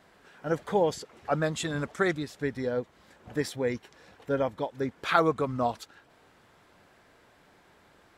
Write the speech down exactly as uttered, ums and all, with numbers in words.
And of course, I mentioned in a previous video this week that I've got the Paragon knot.